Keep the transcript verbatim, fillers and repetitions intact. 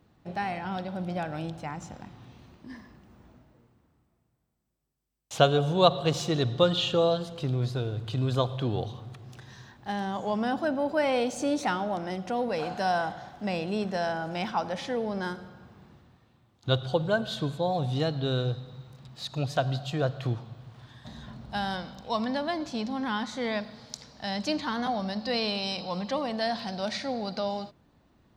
带，然后就会比较容易夹起来。Savez-vous apprécier les bonnes choses qui nous, qui nous entourent? 呃，我们会不会欣赏我们周围的美丽的、美好的事物呢？ Notre problème souvent vient de ce qu'on s'habitue à tout. 呃，我们的问题通常是，呃，经常呢，我们对我们周围的很多事物都